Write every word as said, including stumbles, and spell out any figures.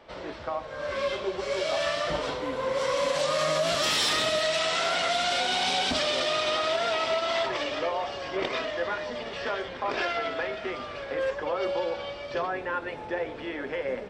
This car, even the wheel nuts. Last year, Jurassic Show Pioneer making its global dynamic debut here.